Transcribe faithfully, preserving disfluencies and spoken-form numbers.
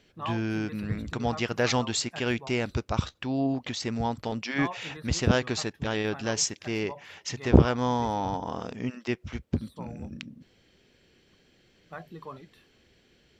de, hum, comment dire, d'agents de sécurité un peu partout, que c'est moins entendu. Mais c'est vrai que cette période-là, c'était, c'était vraiment une des plus, hum,